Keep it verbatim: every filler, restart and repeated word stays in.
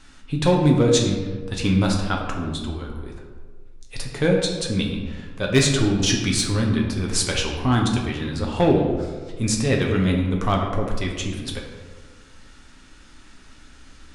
He told me virtually that he must have tools to work with. It occurred to me that this tool should be surrendered to the Special Crimes Division as a whole, instead of remaining the private property of Chief Inspector